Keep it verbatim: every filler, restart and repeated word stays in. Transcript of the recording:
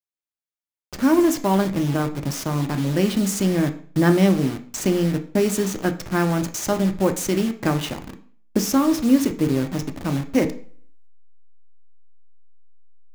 Taiwan has fallen in love with a song by Malaysian singer Namewi singing the praises of Taiwan's southern port city, Kaohsiung. The song's music video has become a hit